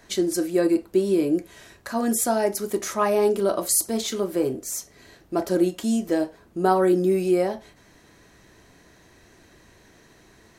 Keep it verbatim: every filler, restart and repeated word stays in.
of yogic being coincides with a triangular of special events: Matariki, the Maori New Year,